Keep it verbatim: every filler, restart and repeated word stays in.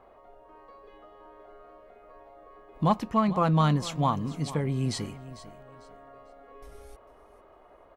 Multiplying by minus one is very easy.